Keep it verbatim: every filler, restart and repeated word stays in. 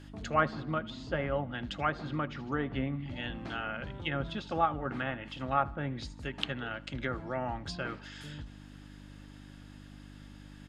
twice as much sail and twice as much rigging, and uh, you know, it's just a lot more to manage and a lot of things that can uh, can go wrong. So